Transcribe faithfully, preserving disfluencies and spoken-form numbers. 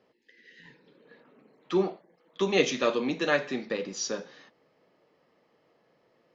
Tu, tu mi hai citato Midnight in Paris.